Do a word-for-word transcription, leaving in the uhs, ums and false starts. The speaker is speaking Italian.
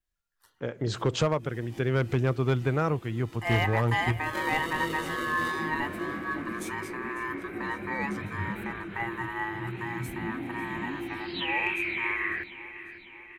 Eh, mi scocciava perché mi teneva impegnato del denaro che io potevo anche...